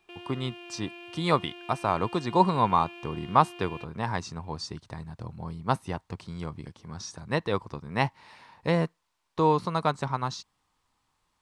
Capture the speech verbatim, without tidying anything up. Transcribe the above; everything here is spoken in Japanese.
くにち金曜日朝ろくじごふんを回っておりますということでね、配信の方していきたいなと思います。やっと金曜日が来ましたねということでね、えー、っとそんな感じで話し